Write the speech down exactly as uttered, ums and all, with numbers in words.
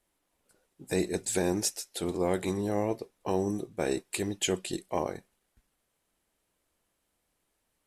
They advanced to a logging yard owned by Chimichoke Oy.